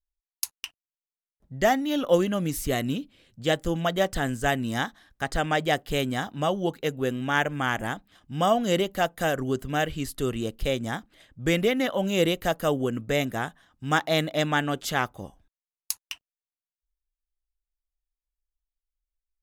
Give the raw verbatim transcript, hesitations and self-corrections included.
Daniel Owino Misiani, jathum ma ja Tanzania kata ma ja Kenya mawuok e gweng' mar Mara, ma ong'ere kaka ruoth mar history e Kenya, bende ne ong'ere kaka wuon benga ma en ema nochako.